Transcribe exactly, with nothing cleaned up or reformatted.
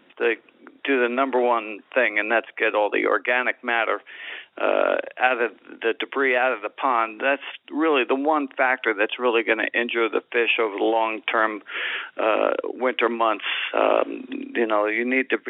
to do the number one thing, and that's get all the organic matter uh, out of the debris out of the pond. That's really the one factor that's really going to injure the fish over the long-term uh, winter months. Um, you know, you need to